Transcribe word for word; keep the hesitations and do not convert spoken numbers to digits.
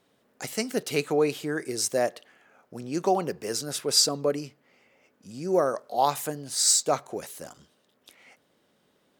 I think the takeaway here is that when you go into business with somebody, you are often stuck with them.